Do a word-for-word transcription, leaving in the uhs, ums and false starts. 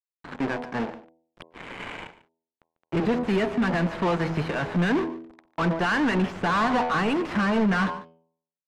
wieder drin. Ihr dürft sie jetzt mal ganz vorsichtig öffnen und dann, wenn ich sage, ein Teil nach